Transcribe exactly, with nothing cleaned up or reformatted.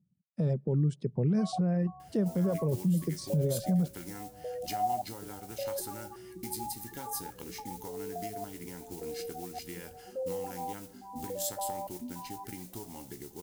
ε, πολλούς και πολλές ε, και βέβαια προωθούμε και τη συνεργασία μας. Jamoat joylarida shaxsini identifikatsiya qilish imkonini bermaydigan ko'rinishda bo'lish deya nomlangan bir yuz sakson to'rtinchi prim to'r moddaga